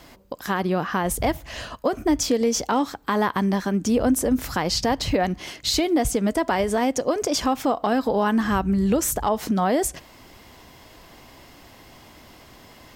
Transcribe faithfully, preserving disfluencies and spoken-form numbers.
Radio H S F und natürlich auch alle anderen, die uns im Freistaat hören. Schön, dass ihr mit dabei seid und ich hoffe, eure Ohren haben Lust auf Neues.